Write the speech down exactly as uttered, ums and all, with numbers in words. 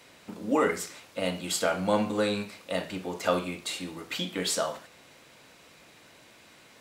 words and you start mumbling and people tell you to repeat yourself.